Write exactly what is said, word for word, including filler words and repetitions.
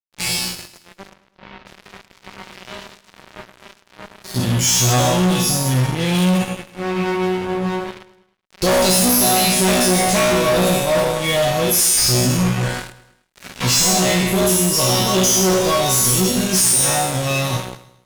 So, schauen, was haben wir hier? Doch, das muss eigentlich für unsere Kabel, brauchen wir Holzklemmen. Ich schaue mal kurz in unsere andere Spur, was drin ist, aber